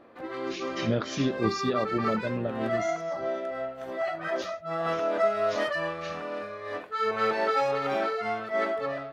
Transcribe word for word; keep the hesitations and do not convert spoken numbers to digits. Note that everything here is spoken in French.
Merci aussi à vous, Madame la ministre.